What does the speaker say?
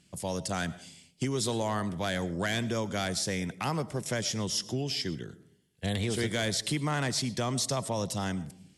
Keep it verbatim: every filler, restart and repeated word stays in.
all the time. He was alarmed by a rando guy saying, I'm a professional school shooter. And he was so you guys, keep in mind, I see dumb stuff all the time.